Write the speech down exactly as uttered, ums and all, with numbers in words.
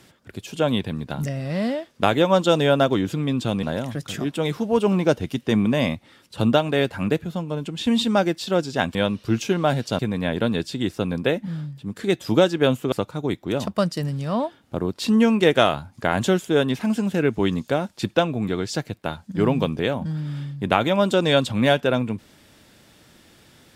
그렇게 추정이 됩니다. 네. 나경원 전 의원하고 유승민 전 의원이요. 그렇죠. 일종의 후보 정리가 됐기 때문에 전당대회 당대표 선거는 좀 심심하게 치러지지 않으면 불출마했지 않겠느냐 이런 예측이 있었는데 음. 지금 크게 두 가지 변수가 섞하고 있고요. 첫 번째는요. 바로 친윤계가 그러니까 안철수 의원이 상승세를 보이니까 집단 공격을 시작했다. 이런 음. 건데요. 음. 나경원 전 의원 정리할 때랑 좀